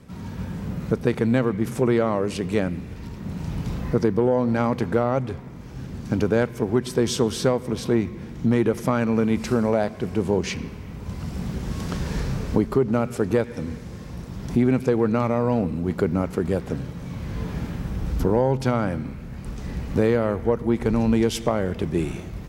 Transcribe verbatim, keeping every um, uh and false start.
that they can never be fully ours again, that they belong now to God and to that for which they so selflessly made a final and eternal act of devotion. We could not forget them. Even if they were not our own, we could not forget them. For all time, they are what we can only aspire to be.